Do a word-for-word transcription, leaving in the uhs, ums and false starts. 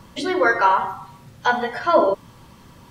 usually work off of the code